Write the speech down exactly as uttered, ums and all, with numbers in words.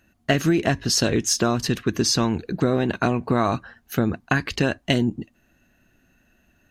Every episode started with the song "Groen Al Gra" from actor N.